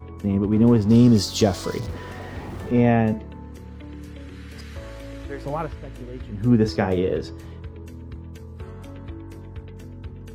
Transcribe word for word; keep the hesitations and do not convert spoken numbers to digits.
name, but we know his name is Jeffrey. And there's a lot of speculation who this guy is.